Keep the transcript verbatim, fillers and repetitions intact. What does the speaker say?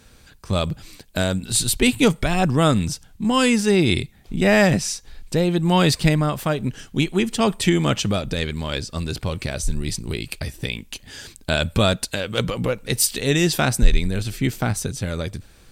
club. Um, so speaking of bad runs, Moisey, yes, David Moyes came out fighting. We, we've talked too much about David Moyes on this podcast in recent week, I think. Uh, but, uh, but but it's it is fascinating. There's a few facets here I'd like to